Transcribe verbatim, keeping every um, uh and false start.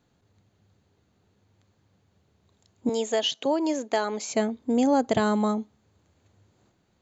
ни за что не сдамся мелодрама